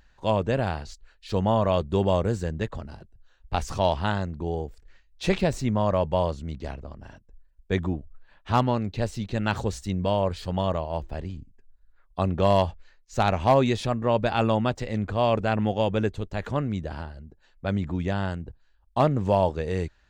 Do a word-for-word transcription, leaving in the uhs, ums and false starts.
قادر است شما را دوباره زنده کند. پس خواهند گفت چه کسی ما را باز می‌گرداند؟ بگو همان کسی که نخستین بار شما را آفرید. آنگاه سرهایشان را به علامت انکار در مقابل تو تکان می‌دهند و می‌گویند آن واقعه